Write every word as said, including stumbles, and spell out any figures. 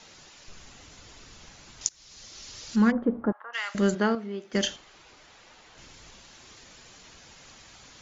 Мальчик, который обуздал ветер.